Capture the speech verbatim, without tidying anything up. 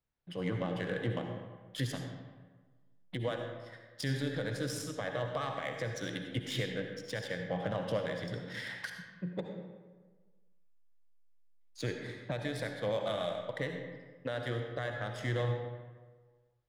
左右吧，我觉得一碗最少一万，就是可能是四百到八百这样子一一天的价钱，哇，很好赚的其实。所以他就想说，呃，OK，那就带他去咯。